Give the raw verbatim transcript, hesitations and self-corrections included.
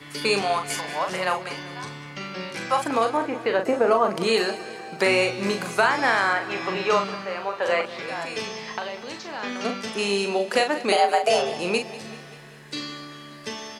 תפימו צורות, אלא הוא באופן מאוד מאוד יצירתי ולא רגיל במגוון העבריות הקיימות. הרי העברית שלנו היא מורכבת מרבדים.